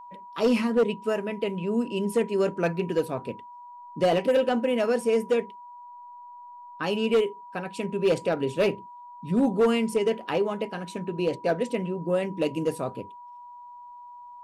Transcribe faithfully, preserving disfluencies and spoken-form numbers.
I have a requirement and you insert your plug into the socket. The electrical company never says that I need a connection to be established, right? You go and say that I want a connection to be established and you go and plug in the socket.